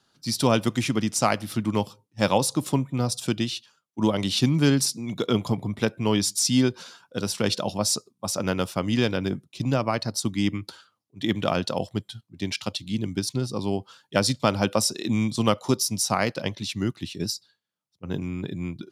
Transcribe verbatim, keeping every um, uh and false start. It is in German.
siehst du halt wirklich über die Zeit, wie viel du noch herausgefunden hast für dich, wo du eigentlich hin willst, ein, ein komplett neues Ziel, äh, das vielleicht auch was, was an deiner Familie, an deine Kinder weiterzugeben und eben da halt auch mit, mit den Strategien im Business. Also ja, sieht man halt, was in so einer kurzen Zeit eigentlich möglich ist. Dass man in, in